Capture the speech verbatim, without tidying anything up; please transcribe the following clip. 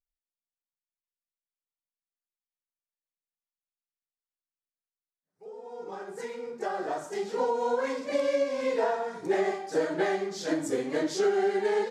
Wo man singt, da lass dich ruhig nieder, nette Menschen singen schöne